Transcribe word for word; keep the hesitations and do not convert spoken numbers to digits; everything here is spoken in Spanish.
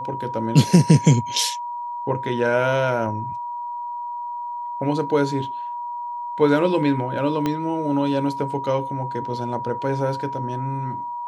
porque también, porque ya, ¿cómo se puede decir? Pues ya no es lo mismo, ya no es lo mismo, uno ya no está enfocado como que pues en la prepa, ya sabes que también